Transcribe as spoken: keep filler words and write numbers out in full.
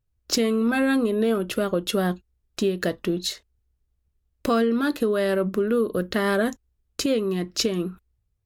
Ceng ma rangine ocwak ocwak tye ka tuc. Pol ma kiwero bulu otara tye inget ceng.